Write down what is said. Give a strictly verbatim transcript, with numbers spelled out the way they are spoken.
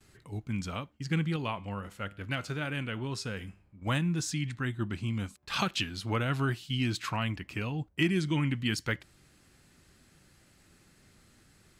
opens up, he's going to be a lot more effective. Now, to that end, I will say, when the Siegebreaker Behemoth touches whatever he is trying to kill, it is going to be a spectacular.